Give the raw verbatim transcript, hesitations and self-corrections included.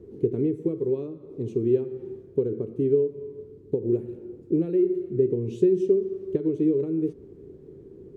que también fue aprobada en su día por el Partido Popular. Una ley de consenso que ha conseguido grandes